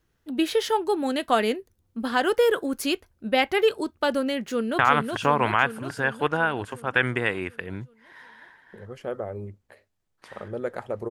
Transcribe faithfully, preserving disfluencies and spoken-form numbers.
বিশেষজ্ঞ মনে করেন, ভারতের উচিত ব্যাটারি উৎপাদনের جنة تعالى في جنة شهر جنة ومعاه جنة الفلوس جنة هياخدها جنة وشوف جنة هتعمل بيها ايه، فاهمني؟ يا باشا عيب عليك، هعمل لك احلى